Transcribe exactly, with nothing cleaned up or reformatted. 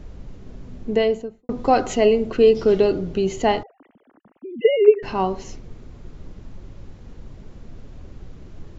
There is a food court selling Kueh Kodok beside Eric's house.